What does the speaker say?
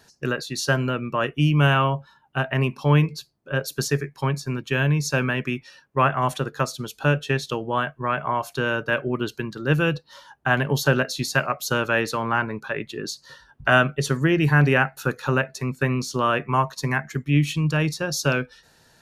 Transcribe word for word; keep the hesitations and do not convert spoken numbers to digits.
It lets you send them by email at any point, at specific points in the journey. So maybe right after the customer's purchased or right, right after their order's been delivered. And it also lets you set up surveys on landing pages. Um, it's a really handy app for collecting things like marketing attribution data. So